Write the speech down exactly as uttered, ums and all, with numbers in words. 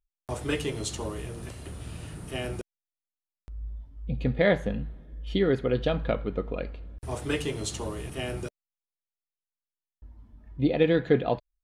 of making a story. And, and in comparison, here is what a jump cut would look like. Of making a story. And the editor could